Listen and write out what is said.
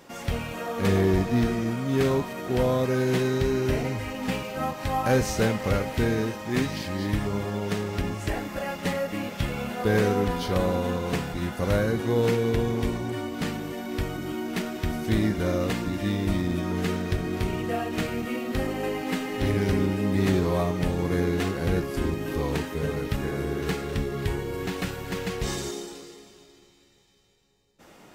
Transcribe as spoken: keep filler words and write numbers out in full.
ed il mio cuore è sempre a te vicino, perciò ti prego, fidati di me, il mio amore è tutto per te.